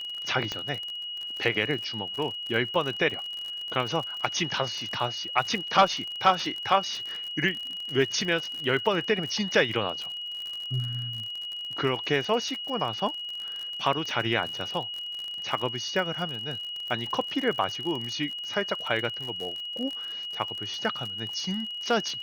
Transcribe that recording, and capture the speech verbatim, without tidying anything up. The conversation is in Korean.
자기 전에 베개를 주먹으로 열 번을 때려. 그러면서 아침 다섯 시, 다섯 시, 아침 다섯 시, 다섯 시, 다섯 시를 외치면 열 번을 때리면 진짜 일어나죠. 음. 그렇게 해서 씻고 나서 바로 자리에 앉아서 작업을 시작을 하면은, 아니 커피를 마시고 음식 살짝 과일 같은 거 먹고 작업을 시작하면은 진짜 집